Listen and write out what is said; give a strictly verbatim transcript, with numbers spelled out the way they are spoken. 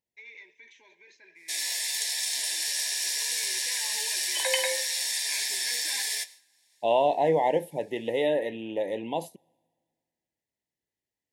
ايه انفكشوس بيرسال ديزيز بتاعه هو البيرسا. عارف البيرسا؟ اه ايوه عارفها، دي اللي هي المصنع